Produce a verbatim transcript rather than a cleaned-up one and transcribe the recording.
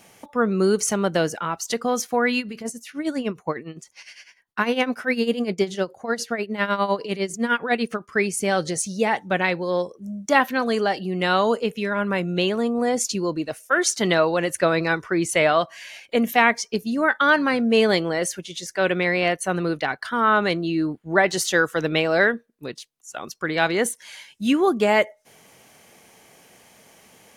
remove some of those obstacles for you because it's really important. I am creating a digital course right now. It is not ready for pre-sale just yet, but I will definitely let you know. If you're on my mailing list, you will be the first to know when it's going on pre-sale. In fact, if you are on my mailing list, which you just go to mariettes on the move dot com and you register for the mailer, which sounds pretty obvious, you will get